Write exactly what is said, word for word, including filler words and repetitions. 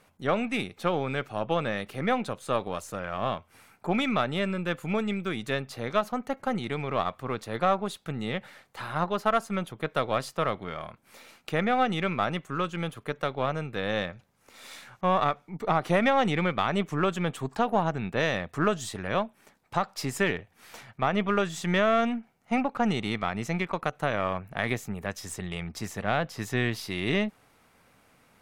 영디, 저 오늘 법원에 개명 접수하고 왔어요. 고민 많이 했는데 부모님도 이젠 제가 선택한 이름으로 앞으로 제가 하고 싶은 일 다 하고 살았으면 좋겠다고 하시더라고요. 개명한 이름 많이 불러주면 좋겠다고 하는데, 어, 아, 아, 개명한 이름을 많이 불러주면 좋다고 하던데, 불러주실래요? 박지슬. 많이 불러주시면 행복한 일이 많이 생길 것 같아요. 알겠습니다, 지슬님. 지슬아, 지슬씨.